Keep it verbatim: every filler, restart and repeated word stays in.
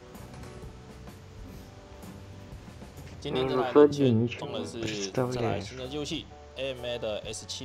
今天这台人钱用的是这台新的旧器 A M A 的 S 七